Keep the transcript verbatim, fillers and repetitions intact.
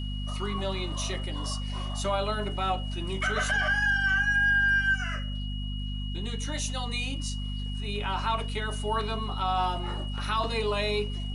three million chickens. So I learned about the nutrition, the nutritional needs, the uh, how to care for them, um, how they lay,